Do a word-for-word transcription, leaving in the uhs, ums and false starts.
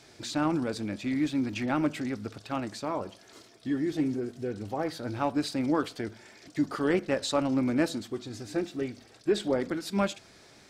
sound resonance. You're using the geometry of the photonic solids. You're using the, the device and how this thing works to, to create that sonoluminescence, which is essentially this way, but it's much